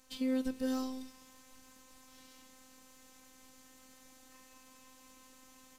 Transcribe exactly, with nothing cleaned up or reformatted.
Hear the bell.